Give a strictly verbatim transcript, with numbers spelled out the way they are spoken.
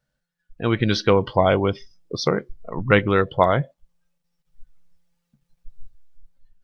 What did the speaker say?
and we can just go apply with, oh, sorry, a regular apply.